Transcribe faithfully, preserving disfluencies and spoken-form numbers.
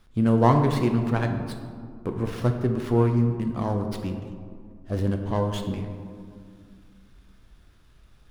You no longer see it in fragments, but reflected before you in all its beauty, as in a polished mirror.